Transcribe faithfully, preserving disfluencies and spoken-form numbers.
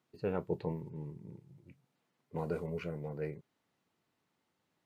dieťaťa, potom mladého muža, mladej